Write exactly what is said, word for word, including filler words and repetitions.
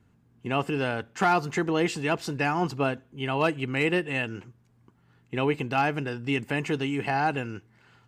you know, through the trials and tribulations, the ups and downs, but you know what, you made it, and, you know, we can dive into the adventure that you had and